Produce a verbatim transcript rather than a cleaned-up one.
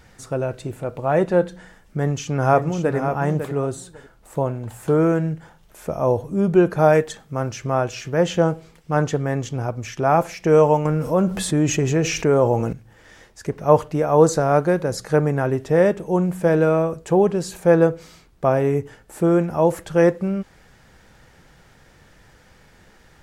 Es ist relativ verbreitet. Menschen haben Menschen unter dem haben Einfluss unter dem von Föhn auch Übelkeit, manchmal Schwäche. Manche Menschen haben Schlafstörungen und psychische Störungen. Es gibt auch die Aussage, dass Kriminalität, Unfälle, Todesfälle bei Föhn auftreten.